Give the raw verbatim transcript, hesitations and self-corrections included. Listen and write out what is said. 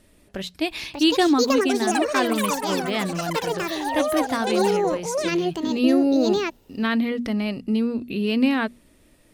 ಪ್ರಶ್ನೆ, ಈಗ ಮಗುವಿಗೆ ನಾನು ಹಾಲು ಉಣಿಸಬಹುದೇ ಅನ್ನುವಂಥದ್ದು. ಡಾಕ್ಟ್ರೆ, ತಾವೇನು ಹೇಳಬಯಸ್ತೀರಿ? ನೀವು ನಾನು ಹೇಳ್ತೇನೆ, ನೀವು ಏನೇ